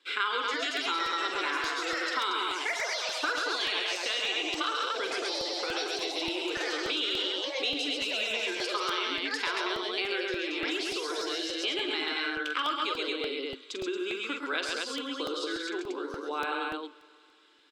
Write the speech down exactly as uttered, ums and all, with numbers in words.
How to become a master of time. Personally, I've studied and taught the principles of productivity, which for me means that you use your time, your talent, energy, and resources in a manner calculated to move you progressively closer to worthwhile